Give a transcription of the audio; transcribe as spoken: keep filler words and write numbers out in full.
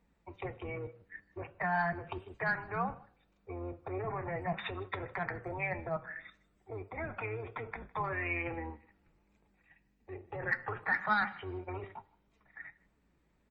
que lo está necesitando, eh, pero bueno, en absoluto lo están reteniendo. Eh, creo que este tipo de, de, de respuesta fácil es